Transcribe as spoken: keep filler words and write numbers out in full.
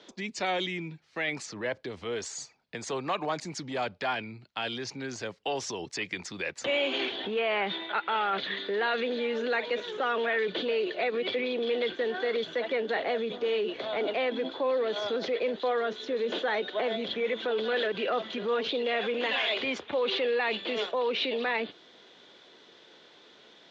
Speak to Arlene Franks rapped a verse. And so not wanting to be outdone, our listeners have also taken to that. Yeah, uh-uh. Loving You is like a song where we play every three minutes and thirty seconds of every day. And every chorus was written for us to recite every beautiful melody of devotion every night. This potion like this ocean might.